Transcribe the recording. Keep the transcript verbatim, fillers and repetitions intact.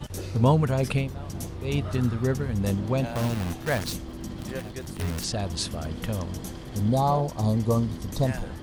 The moment I came out, bathed in the river, and then went home and dressed in a satisfied tone. And now I'm going to the temple.